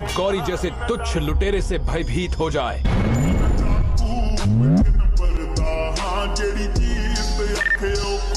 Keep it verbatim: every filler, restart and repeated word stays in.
गौरी जैसे तुच्छ लुटेरे से भयभीत हो जाए।